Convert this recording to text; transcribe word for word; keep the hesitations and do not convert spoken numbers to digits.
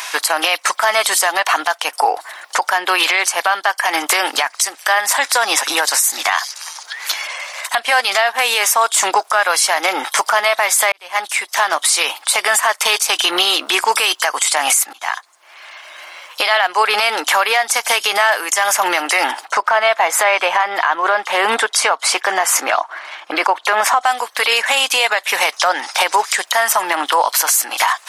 요청에 북한의 주장을 반박했고 북한도 이를 재반박하는 등 약간 설전이 이어졌습니다. 한편 이날 회의에서 중국과 러시아는 북한의 발사에 대한 규탄 없이 최근 사태의 책임이 미국에 있다고 주장했습니다. 이날 안보리는 결의안 채택이나 의장 성명 등 북한의 발사에 대한 아무런 대응 조치 없이 끝났으며 미국 등 서방국들이 회의 뒤에 발표했던 대북 규탄 성명도 없었습니다.